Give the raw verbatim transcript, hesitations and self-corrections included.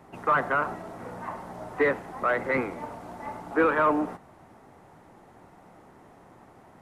Striker, death by hanging. Wilhelm